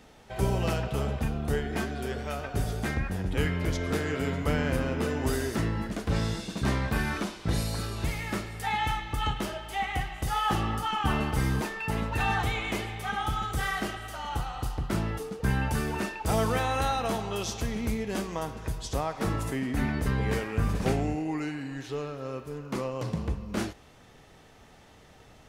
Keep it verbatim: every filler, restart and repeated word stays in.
Pull out the crazy house and take this crazy man away. Himself up against the wall, before he knows that it's all. I ran out on the street in my stocking feet, yelling, police, I've been robbed.